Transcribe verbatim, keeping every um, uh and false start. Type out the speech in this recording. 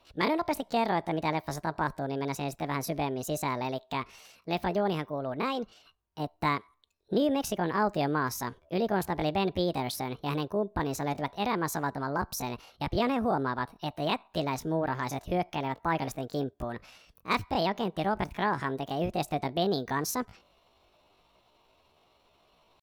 Mä nyt nopeasti kerro, että mitä leffassa tapahtuu, niin mennään siihen sitten vähän syvemmin sisälle. Eli leffan juonihan kuuluu näin, että New Mexicon autiomaassa ylikonstaapeli Ben Peterson ja hänen kumppaninsa löytyvät erämaassa valtavan lapsen, ja pian he huomaavat, että jättiläismuurahaiset hyökkäilevät paikallisten kimppuun. F B I-agentti Robert Graham tekee yhteistyötä Benin kanssa,